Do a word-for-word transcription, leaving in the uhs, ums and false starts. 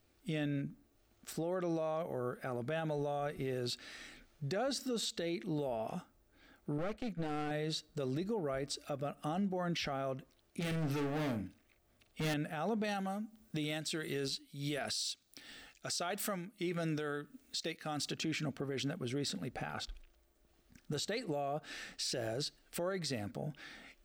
in Florida law or Alabama law is, does the state law recognize the legal rights of an unborn child in the womb? In Alabama, the answer is yes, aside from even their state constitutional provision that was recently passed. The state law says, for example,